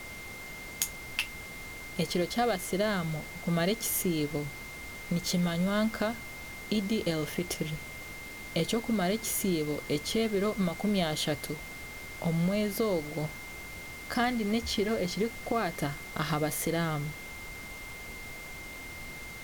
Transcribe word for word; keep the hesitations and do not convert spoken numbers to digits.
Ekiro ky'abasiramu okumara ekisiibo nikimanywa nka Eid el-Fitr, ekyokumara ekisiibo eky'ebiro makumi ashatu omu mwezi ogwo, kandi n'ekiro ekirikukwata aha basiramu.